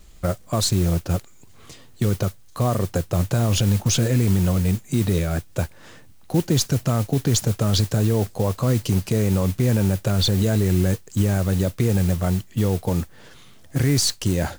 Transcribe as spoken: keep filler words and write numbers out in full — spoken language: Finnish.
asioita, joita kartetaan. Tämä on se, niin kuin se eliminoinnin idea, että kutistetaan, kutistetaan sitä joukkoa kaikin keinoin, pienennetään sen jäljelle jäävän ja pienenevän joukon riskiä